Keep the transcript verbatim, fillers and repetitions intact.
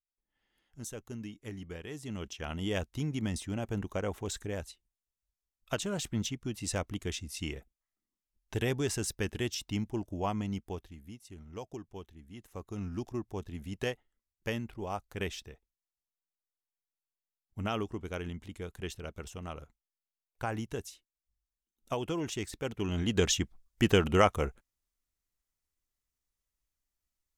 Însă când îi eliberezi în ocean, ei ating dimensiunea pentru care au fost creați. Același principiu ți se aplică și ție. Trebuie să-ți petreci timpul cu oamenii potriviți, în locul potrivit, făcând lucruri potrivite pentru a crește. Un alt lucru pe care îl implică creșterea personală. Calități. Autorul și expertul în leadership, Peter Drucker,